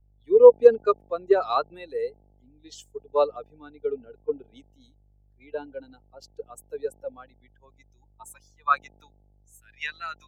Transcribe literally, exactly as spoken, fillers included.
European cup ಪಂದ್ಯ ಆದ್ಮೇಲೆ English football ಅಭಿಮಾನಿಗಳು ನಡ್ಕೊಂಡ ರೀತಿ ಕ್ರೀಡಾಂಗಣನ ಅಷ್ಟ್ ಅಸ್ತವ್ಯಸ್ತ ಮಾಡಿ ಬಿಟ್ಟು ಹೋಗಿದ್ದು ಅಸಹ್ಯವಾಗಿತ್ತು. ಸರಿಯಲ್ಲ ಅದು.